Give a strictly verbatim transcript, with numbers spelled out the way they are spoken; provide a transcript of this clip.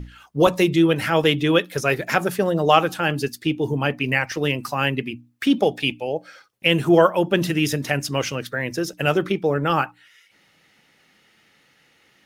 what they do and how they do it, because I have a feeling a lot of times it's people who might be naturally inclined to be people people and who are open to these intense emotional experiences, and other people are not.